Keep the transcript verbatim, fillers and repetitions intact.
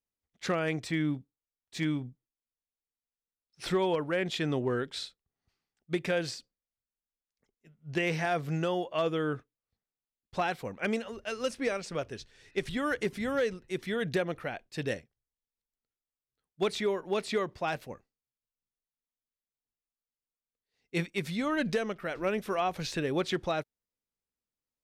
trying to to throw a wrench in the works because they have no other platform. I mean, let's be honest about this. If you're if you're a if you're a Democrat today, what's your what's your platform? If if you're a Democrat running for office today, what's your platform?